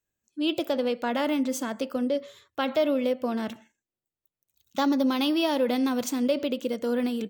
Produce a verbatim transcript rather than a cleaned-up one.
வீட்டுக்கதவை படார் என்று சாத்திக்கொண்டு பட்டர் உள்ளே போனார். தமது மனைவியாருடன் அவர் சண்டை பிடிக்கிற தோரணையில்